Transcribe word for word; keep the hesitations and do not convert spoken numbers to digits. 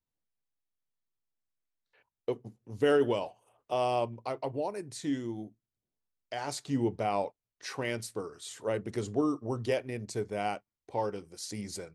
Uh, Very well. Um, I, I wanted to ask you about transfers, right? Because we're we're getting into that part of the season.